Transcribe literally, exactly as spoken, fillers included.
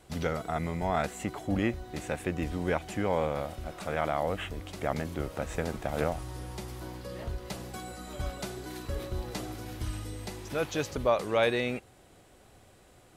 Il va à un moment à s'écrouler et ça fait des ouvertures à travers la roche qui permettent de passer à l'intérieur. It's not just about riding